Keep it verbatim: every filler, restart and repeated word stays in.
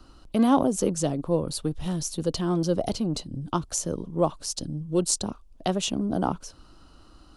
In our zigzag course we passed through the towns of Ettington, Oxhill, Roxton, Woodstock, Evesham, and Oxford.